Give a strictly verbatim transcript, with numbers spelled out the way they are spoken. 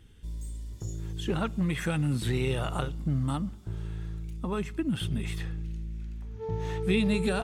Sie halten mich für einen sehr alten Mann, aber ich bin es nicht. Weniger